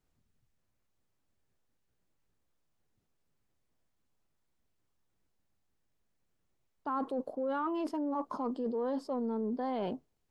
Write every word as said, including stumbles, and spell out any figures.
나도 고양이 생각하기도 했었는데,